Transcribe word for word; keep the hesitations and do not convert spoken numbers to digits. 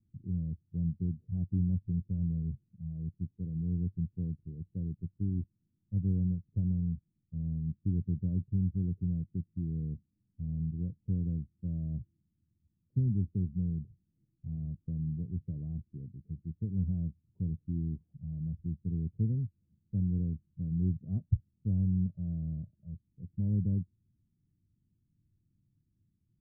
you know, it's one big happy mushroom family, uh, which is what I'm really looking forward to. Excited to see everyone that's coming and see what their dog teams are looking like this year and what sort of uh, changes they've made uh, from what we saw last year, because we certainly have quite a few uh, mushers that are returning, some that have uh, moved up from uh, a, a smaller dog